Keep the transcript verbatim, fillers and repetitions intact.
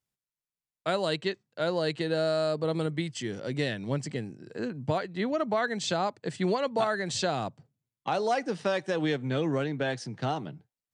I like it. I like it. Uh, but I'm gonna beat you again. Once again, bar- do you want a bargain shop? If you want a bargain shop, I like the fact that we have no running backs in common.